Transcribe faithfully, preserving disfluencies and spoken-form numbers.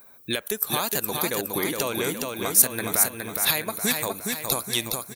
lập tức hóa thành một cái đầu quỷ to lớn, màu xanh nanh vàng, hai mắt huyết hồng, thoạt nhìn thoạt